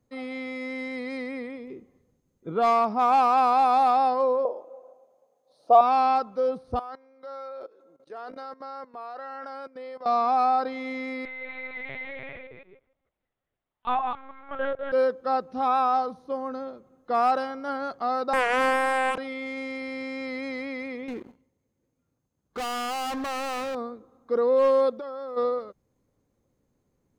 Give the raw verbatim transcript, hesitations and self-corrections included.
रहाओ साध संग जन्म मरण निवारी, अमृत कथा सुन करन आधारी, काम क्रोध